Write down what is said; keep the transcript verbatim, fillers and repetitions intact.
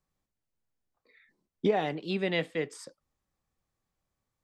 Yeah, and even if it's